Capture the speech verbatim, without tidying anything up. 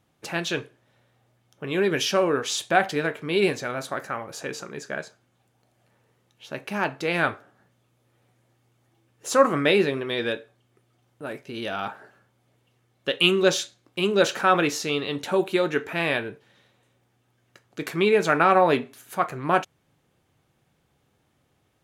attention when you don't even show respect to the other comedians. You know, that's what I kind of want to say to some of these guys. It's like, God damn. It's sort of amazing to me that, like, the uh, the English English comedy scene in Tokyo, Japan, the comedians are not only fucking much